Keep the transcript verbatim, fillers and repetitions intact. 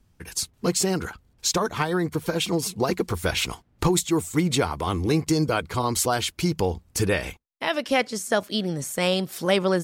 like Sandra. Start hiring professionals like a professional. Post your free job on linkedin dot com slash people today. Ever catch yourself eating the same flavorless